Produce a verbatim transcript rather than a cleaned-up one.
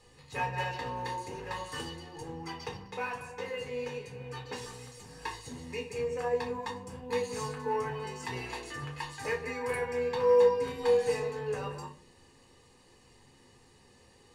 Jaja know me no fool, but steady. Because I you with no more mistakes. Everywhere we go, people them love.